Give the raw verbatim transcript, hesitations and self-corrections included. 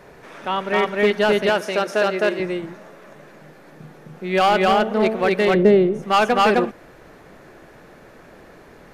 comrade Teja Singh ਸੱਤਰ ਜੀ ਦੀ ਯਾਦ ਨੂੰ ਇੱਕ ਵੱਡੇ ਸਮਾਗਮ